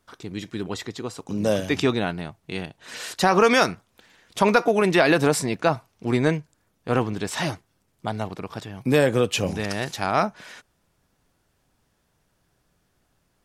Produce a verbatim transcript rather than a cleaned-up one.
그렇게 뮤직비디오 멋있게 찍었었거든요. 네. 그때 기억이 나네요. 예. 자, 그러면 정답곡을 이제 알려드렸으니까 우리는 여러분들의 사연 만나보도록 하죠. 네, 그렇죠. 네, 자.